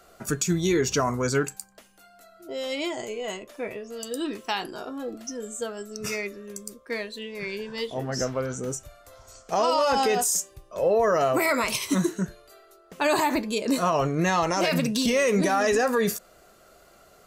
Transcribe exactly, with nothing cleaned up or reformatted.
For two years, John Wizard. Uh, yeah, yeah, of course. Uh, it'll be fine though. Just some of some characters. Oh my god, what is this? Oh uh, look, it's Aura. Where am I? I don't have it again. Oh no, not again, again, guys. Every